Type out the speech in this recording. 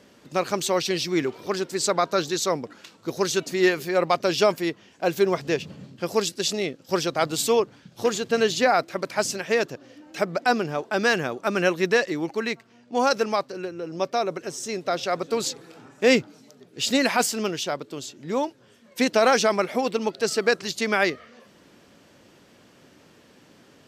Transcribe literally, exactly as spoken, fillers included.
نهار خمسة وعشرين جويلية وخرجت في سبعطاش ديسمبر خرجت في في أربعطاش جانفي ألفين وإحداش خرجت شنو؟ خرجت على الدستور، خرجت تنجعت تحب تحسن حياتها، تحب امنها وامانها وامنها الغذائي والكليك، مو هذا المطالب الاساسيه نتاع الشعب التونسي. اي شنو اللي حسن منه الشعب التونسي؟ اليوم في تراجع ملحوظ المكتسبات الاجتماعيه.